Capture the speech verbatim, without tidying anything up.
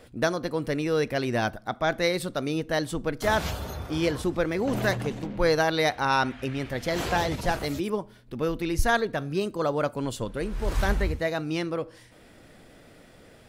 dándote contenido de calidad. Aparte de eso, también está el super chat y el super me gusta, que tú puedes darle a, mientras ya está el chat en vivo, tú puedes utilizarlo y también colabora con nosotros. Es importante que te hagan miembro